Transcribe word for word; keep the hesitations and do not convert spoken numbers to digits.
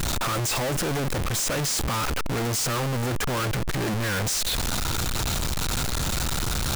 Hans halted at the precise spot where the sound of the torrent appeared nearest.